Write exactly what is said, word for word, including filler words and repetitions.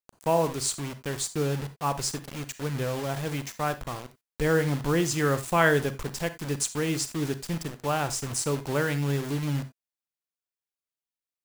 followed the suite, there stood, opposite to each window, a heavy tripod, bearing a brazier of fire that protected its rays through the tinted glass and so glaringly illuminated